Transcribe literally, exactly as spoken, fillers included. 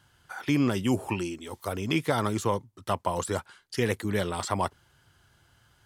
linnanjuhliin, joka niin ikään on iso tapaus ja sielläkin Ylellä on samat